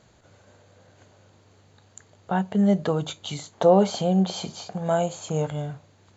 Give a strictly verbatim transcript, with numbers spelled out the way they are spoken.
папины дочки сто семьдесят седьмая серия